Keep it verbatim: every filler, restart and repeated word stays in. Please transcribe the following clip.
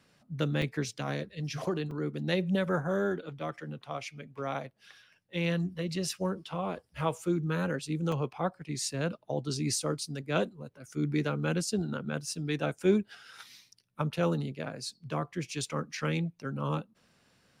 The Maker's Diet and Jordan Rubin. They've never heard of Doctor Natasha McBride. And they just weren't taught how food matters, even though Hippocrates said all disease starts in the gut. Let thy food be thy medicine and thy medicine be thy food. I'm telling you guys, doctors just aren't trained. They're not